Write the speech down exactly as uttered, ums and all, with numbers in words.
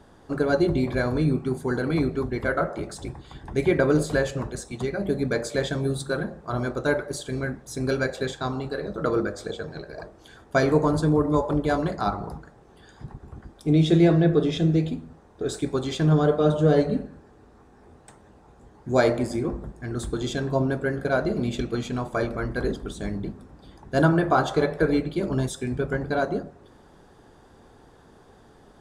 करवा दी D drive में YouTube folder में YouTube data dot T x T. देखिए डबल स्लैश नोटिस कीजिएगा क्योंकि बैक स्लैश हम यूज़ कर रहे हैं और हमें पता है स्ट्रिंग में सिंगल बैक स्लैश काम नहीं करेगा, तो डबल बैक स्लैश हमने लगाया। फाइल को कौन से मोड में ओपन किया हमने, आर मोड में। इनिशियली हमने पोजीशन देखी, तो इसकी पोजीशन हमारे पास जो आएगी वो आएगी जीरो एंड उस पोजीशन को हमने प्रिंट करा दिया। Initial position of file pointer is percent D. Then हमने पांच कैरेक्टर रीड किए, उन्हें स्क्रीन पे प्रिंट करा दिया।